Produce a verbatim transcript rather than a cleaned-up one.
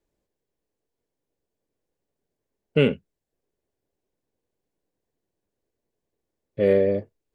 うん。えー